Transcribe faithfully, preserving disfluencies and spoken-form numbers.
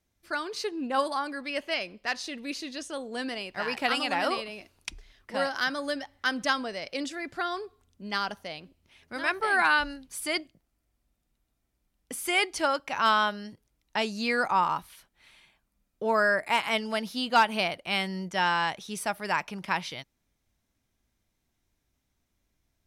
Prone should no longer be a thing. That should we should just eliminate that. Are we cutting I'm it out? It. We're, I'm elim- I'm done with it. Injury prone, not a thing. Remember, a thing. um, Sid. Sid took um a year off, or and when he got hit and uh, he suffered that concussion.